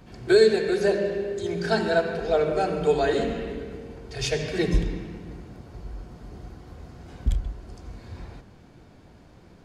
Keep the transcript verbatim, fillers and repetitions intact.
Böyle özel imkan yarattıklarından dolayı teşekkür edin.